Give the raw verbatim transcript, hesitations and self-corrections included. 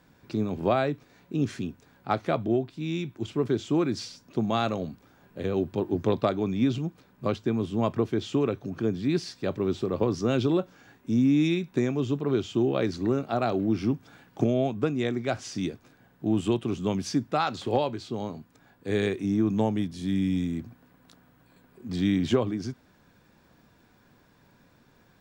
quem não vai, enfim. Acabou que os professores tomaram é, o, o protagonismo. Nós temos uma professora com candice, que é a professora Rosângela, e temos o professor Aislan Araújo com Daniele Garcia. Os outros nomes citados, Robson é, e o nome de, de Jorlise